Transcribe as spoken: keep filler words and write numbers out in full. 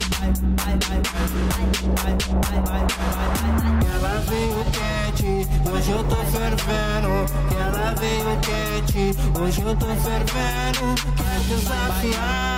Ela veio quente, hoje eu tô fervendo. Ela veio quente, hoje eu tô fervendo. Quer desafiar?